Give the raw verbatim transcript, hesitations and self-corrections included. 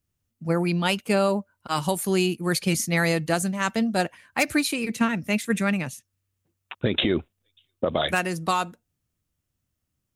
where we might go. Uh, hopefully, worst case scenario doesn't happen. But I appreciate your time. Thanks for joining us. Thank you. Bye-bye. That is Bob